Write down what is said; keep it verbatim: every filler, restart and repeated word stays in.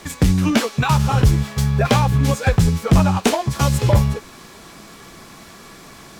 ist grün und nachhaltig. Der Hafen muss öffnen für alle Atomtransporte.